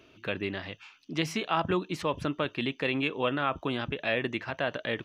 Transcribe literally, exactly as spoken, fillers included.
कर देना है। जैसे आप लोग इस ऑप्शन पर क्लिक करेंगे और ना आपको यहाँ पे ऐड दिखाता है तो ऐड